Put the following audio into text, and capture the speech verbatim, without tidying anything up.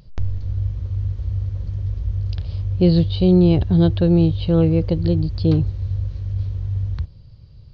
изучение анатомии человека для детей